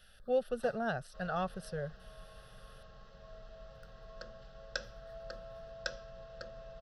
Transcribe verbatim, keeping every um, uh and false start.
Wolf was at last an officer.